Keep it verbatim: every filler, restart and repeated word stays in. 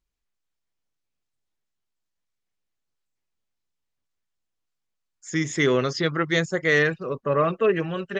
Sí, sí, uno siempre piensa que es o Toronto, yo Montreal